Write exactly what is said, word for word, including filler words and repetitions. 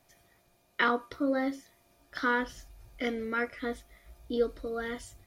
Apuleius, Cos, and Marcus Apuleius.